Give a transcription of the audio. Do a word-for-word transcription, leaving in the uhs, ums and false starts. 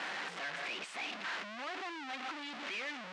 Surfacing. More than likely, they're